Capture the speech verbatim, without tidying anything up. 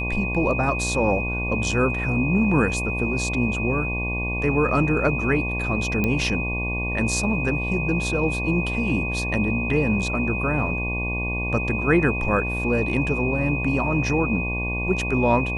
people about Saul observed how numerous the Philistines were, they were under a great consternation, and some of them hid themselves in caves and in dens underground. But the greater part fled into the land beyond Jordan, which belonged